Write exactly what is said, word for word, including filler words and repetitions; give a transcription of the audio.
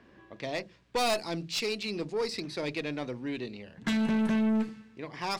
Okay? But I'm changing the voicing so I get another root in here. You don't have